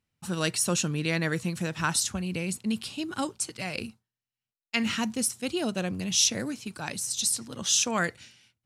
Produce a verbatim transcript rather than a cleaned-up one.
of like social media and everything for the past twenty days. And he came out today and had this video that I'm going to share with you guys. It's just a little short.